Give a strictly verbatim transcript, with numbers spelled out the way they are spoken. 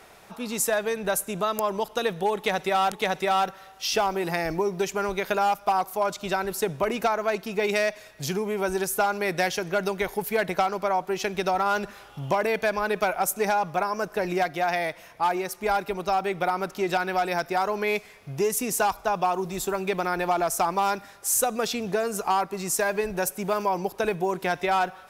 P G seven, दस्ती बम और मुख्तलिफ बोर के हथियार के हथियार शामिल हैं। मुल्क दुश्मनों के खिलाफ पाक फौज की जानिब से बड़ी कार्रवाई की गई है। जनूबी वजीरिस्तान में दहशतगर्दों के खुफिया ठिकानों पर ऑपरेशन के दौरान बड़े पैमाने पर असलहा बरामद कर लिया गया है। आई एस पी आर के मुताबिक बरामद किए जाने वाले हथियारों में देसी साख्ता बारूदी सुरंगें बनाने वाला सामान, सब machine guns, R P G seven, दस्ती बम और मुख्तलिफ बोर के हथियार